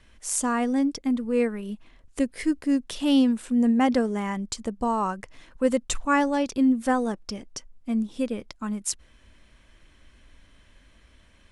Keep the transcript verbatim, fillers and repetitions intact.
Silent and weary, the cuckoo came from the meadowland to the bog, where the twilight enveloped it and hid it on its